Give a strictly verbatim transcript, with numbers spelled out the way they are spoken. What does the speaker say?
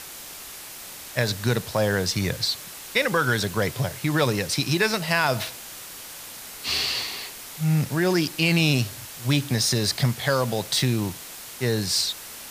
as good a player as he is. Dana Berger is a great player. He really is. He, he doesn't have really any weaknesses comparable to his